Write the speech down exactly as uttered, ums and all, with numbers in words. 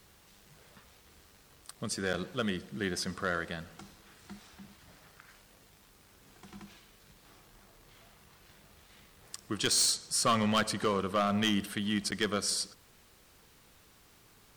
Once you're there, let me lead us in prayer again. We've just sung, Almighty God, of our need for you to give us